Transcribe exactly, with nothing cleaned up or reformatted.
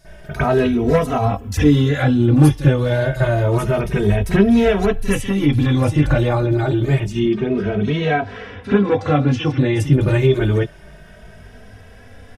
على الوضع في المستوى وزارة التنمية والتسريب للوثيقة اللي أعلن على المهدي بن غربية. في المقابل شفنا ياسين إبراهيم الوزير